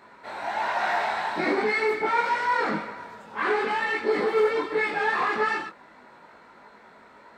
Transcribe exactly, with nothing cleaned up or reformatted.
কিছুদিন পর আমাদের কিছু লোককে তারা হঠাৎ